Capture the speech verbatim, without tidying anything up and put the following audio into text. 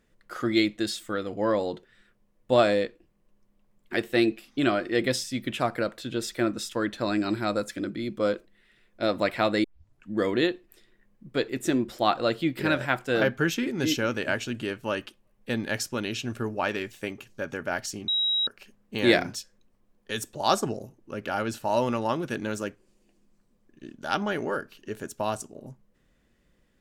create this for the world. But I think, you know, I guess you could chalk it up to just kind of the storytelling on how that's going to be, but of uh, like how they wrote it. But it's implied, like you kind yeah. of have to. I appreciate in the you, show they actually give like an explanation for why they think that their vaccine work, and yeah. it's plausible. Like I was following along with it, and I was like, that might work if it's possible.